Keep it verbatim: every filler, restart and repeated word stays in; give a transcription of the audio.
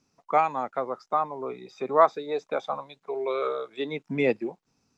Cana Kazahstanului. Serioasă este așa numitul venit mediu,